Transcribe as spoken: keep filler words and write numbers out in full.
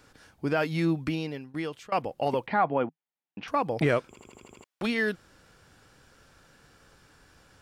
without you being in real trouble. Although Cowboy was in trouble. Yep. Weird.